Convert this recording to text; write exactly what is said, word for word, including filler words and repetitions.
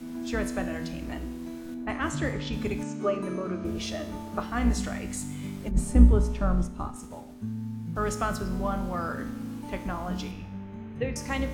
Sure, it's been entertainment. I asked her if she could explain the motivation behind the strikes in the simplest terms possible. Her response was one word: technology. There's kind of